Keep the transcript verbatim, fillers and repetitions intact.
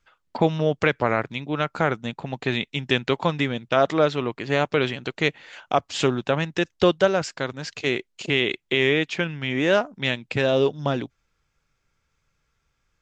cómo preparar ninguna carne, como que intento condimentarlas o lo que sea, pero siento que absolutamente todas las carnes que, que he hecho en mi vida me han quedado malucas.